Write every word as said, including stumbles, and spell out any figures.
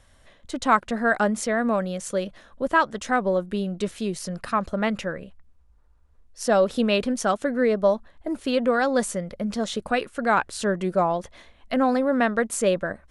to talk to her unceremoniously without the trouble of being diffuse and complimentary. So he made himself agreeable, and Theodora listened until she quite forgot Sir Dugald, and only remembered Saber,